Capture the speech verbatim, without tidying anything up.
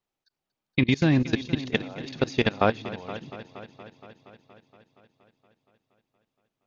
In dieser Hinsicht nicht erreicht, was wir erreichen wollten.